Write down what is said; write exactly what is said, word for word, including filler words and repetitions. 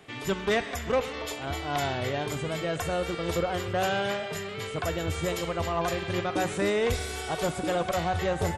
Jembet Group uh, uh, yang senantiasa untuk menghibur Anda sepanjang siang kepada malam hari ini. Terima kasih atas segala perhatian